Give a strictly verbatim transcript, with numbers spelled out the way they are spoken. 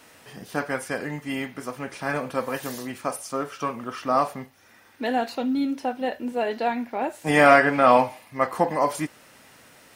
Ich habe jetzt ja irgendwie bis auf eine kleine Unterbrechung irgendwie fast zwölf Stunden geschlafen. Melatonin-Tabletten sei Dank, was? Ja, genau. Mal gucken, ob sie